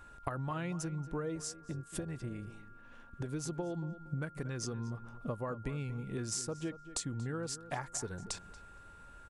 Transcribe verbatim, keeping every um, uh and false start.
Our minds embrace infinity. The visible mechanism of our being is subject to merest accident.